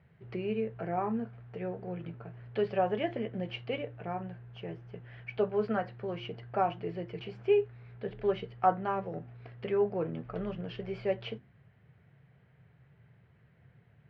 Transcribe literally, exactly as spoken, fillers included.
четыре равных треугольника. То есть разрезали на четыре равных части. Чтобы узнать площадь каждой из этих частей, то есть площадь одного треугольника, нужно шестьдесят четыре